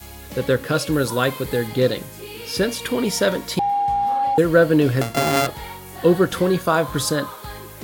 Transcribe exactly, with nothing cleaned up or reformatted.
that their customers like what they're getting. Since twenty seventeen, their revenue has gone up over twenty-five percent